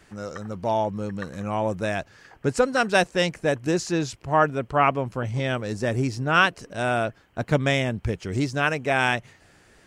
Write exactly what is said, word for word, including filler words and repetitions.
and the, and the ball movement and all of that. But sometimes I think that this is part of the problem for him, is that he's not uh, a command pitcher. He's not a guy